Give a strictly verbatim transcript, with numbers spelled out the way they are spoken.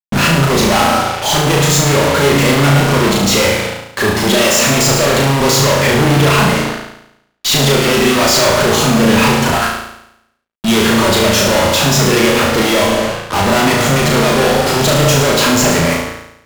한국거지가 헌대투성이로 그의 대문학교 거둬진 채 그 부자의 상에서 떨어지는 것으로 배불리려 하네. 심지어 개들이 와서 그 헌대를 핥아라. 이에 그 거지가 죽어 천사들에게 받들려 아브라함의 품에 들어가고 부자도 죽어 장사되네.